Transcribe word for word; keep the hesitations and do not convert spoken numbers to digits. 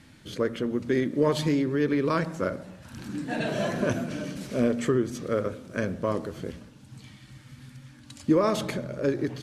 Selection would be, was he really like that? uh, truth uh, and biography. You ask, uh, it